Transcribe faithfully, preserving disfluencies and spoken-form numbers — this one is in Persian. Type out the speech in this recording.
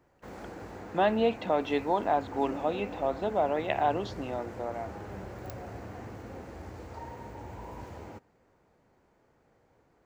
من یک تاج گل از گل‌های تازه برای عروس نیاز دارم.